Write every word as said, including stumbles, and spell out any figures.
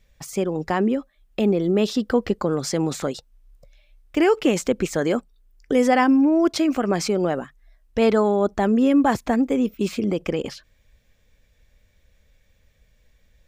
hacer un cambio en el México que conocemos hoy. Creo que este episodio les dará mucha información nueva, pero también bastante difícil de creer.